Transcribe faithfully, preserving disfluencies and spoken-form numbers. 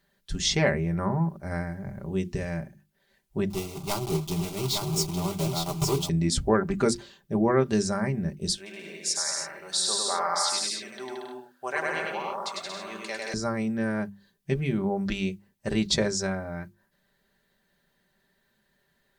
to share, you know, uh, with the with the younger generations, you know, that are approaching this world, because the world of design is really exciting. You know, it's so vast. You can do whatever you want. You know, you can design. Uh, maybe you won't be rich as a